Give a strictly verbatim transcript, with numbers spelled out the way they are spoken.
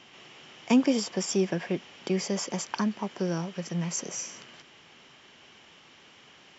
English is perceived by producers as unpopular with the masses